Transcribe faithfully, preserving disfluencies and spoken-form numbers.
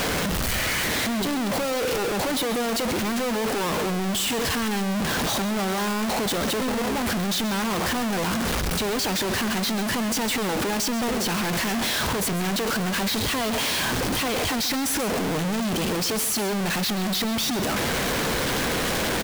就你会，我我会觉得，就比方说，如果我们去看红楼啊，或者就那可能是蛮好看的啦。就我小时候看还是能看得下去的，我不知道现在的小孩看会怎么样，就可能还是太太太生涩古文了一点，有些词用的还是蛮生僻的。